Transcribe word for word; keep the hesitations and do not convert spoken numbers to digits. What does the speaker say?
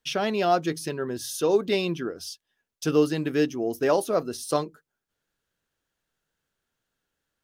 shiny object syndrome is so dangerous to those individuals. They also have the sunk